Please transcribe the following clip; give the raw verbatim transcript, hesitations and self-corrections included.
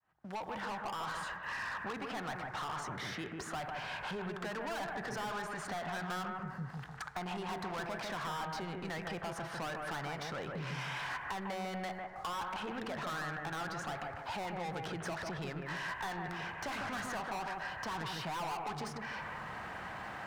what would help us, we became like passing ships. Like, he would go to work because I was the stay-at-home mum, and he had to work extra hard to, you know, keep us afloat financially. And then I, he would get home, and I would just like handball the kids off to him and take myself off to have a shower, or just